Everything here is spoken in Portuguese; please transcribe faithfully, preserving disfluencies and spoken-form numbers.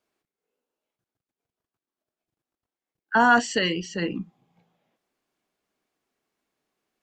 Ah, sei, sei.